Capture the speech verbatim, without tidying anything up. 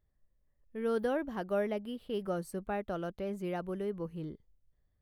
ৰদৰ ভাগৰ লাগি সেই গছজোপাৰ তলতে জিৰাবলৈ বহিল